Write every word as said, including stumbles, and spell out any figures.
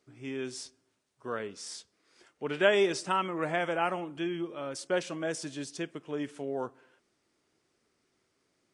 His grace. Well, today, as time would have it, I don't do uh, special messages typically for